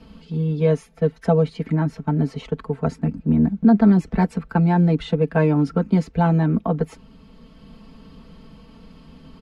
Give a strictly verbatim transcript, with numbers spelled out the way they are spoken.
i jest w całości finansowany ze środków własnych gminy. Natomiast prace w Kamiennej przebiegają zgodnie z planem. Obecnie